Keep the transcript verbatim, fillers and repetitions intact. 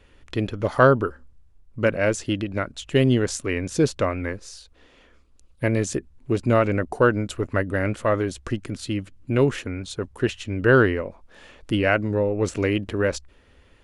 into the harbor. But as he did not strenuously insist on this, and as it was not in accordance with my grandfather's preconceived notions of Christian burial, the admiral was laid to rest